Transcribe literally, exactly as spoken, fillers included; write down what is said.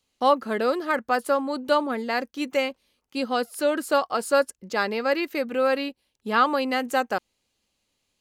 हो घडोवन हाडपाचो मुद्दो म्हणल्यार कितें की हो चडसो असोच जानेवारी फेब्रुवारी ह्या म्हयन्यांत जाता.